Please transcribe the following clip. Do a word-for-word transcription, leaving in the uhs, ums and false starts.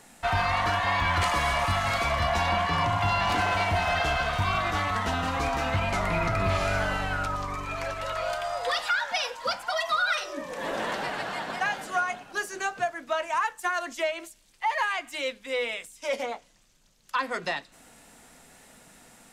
I'm Tyler James, and I did this. I heard that.